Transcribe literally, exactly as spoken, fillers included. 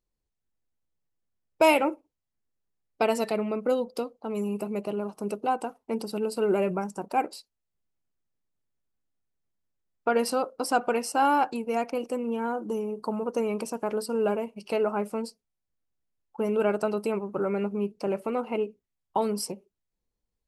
Pero para sacar un buen producto también necesitas meterle bastante plata, entonces los celulares van a estar caros. Por eso, o sea, por esa idea que él tenía de cómo tenían que sacar los celulares, es que los iPhones pueden durar tanto tiempo, por lo menos mi teléfono es el once